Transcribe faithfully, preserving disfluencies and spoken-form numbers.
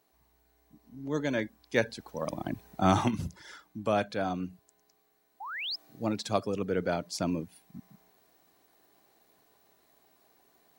we're going to get to Coraline, um, but um, wanted to talk a little bit about some of